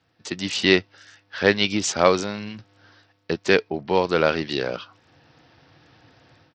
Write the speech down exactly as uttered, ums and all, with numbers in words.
édifié Rennigishausen était au bord de la rivière.